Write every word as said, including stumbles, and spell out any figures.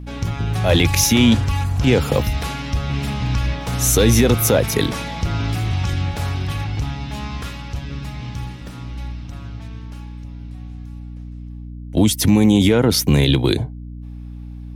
Алексей Пехов. Созерцатель. Пусть мы не яростные львы,